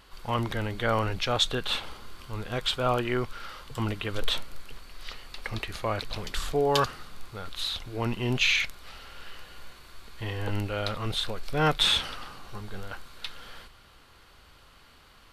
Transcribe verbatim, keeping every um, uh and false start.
I'm going to go and adjust it on the X value. I'm going to give it twenty-five point four. That's one inch. And uh, unselect that. I'm going to